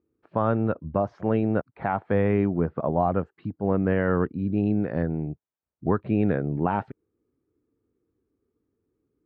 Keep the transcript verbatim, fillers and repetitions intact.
fun, bustling cafe with a lot of people in there eating and working and laughing.